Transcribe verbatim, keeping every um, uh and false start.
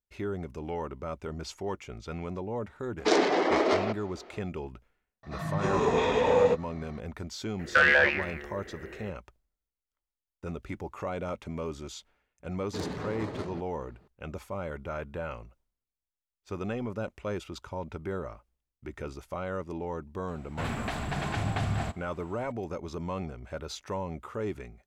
hearing of the Lord about their misfortunes. And when the Lord heard it, his anger was kindled, and the fire of the Lord burned among them and consumed some outlying parts of the camp. Then the people cried out to Moses, and Moses prayed to the Lord, and the fire died down. So the name of that place was called Taberah, because the fire of the Lord burned among them. Now the rabble that was among them had a strong craving,